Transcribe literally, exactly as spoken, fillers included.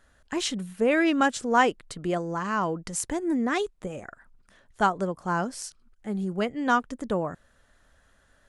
I should very much like to be allowed to spend the night there, thought Little Klaus, and he went and knocked at the door.